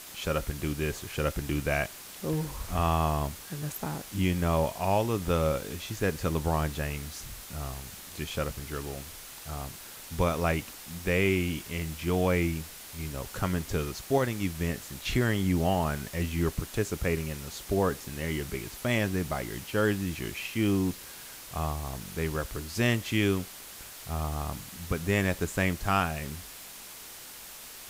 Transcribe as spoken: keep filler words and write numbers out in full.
shut up and do this or shut up and do that. Ooh, um, and stop. You know, all of the, she said it to LeBron James, um, just shut up and dribble. Um, but like they enjoy, you know, coming to the sporting events and cheering you on as you're participating in the sports, and they're your biggest fans. They buy your jerseys, your shoes. Um, they represent you. Um, but then at the same time,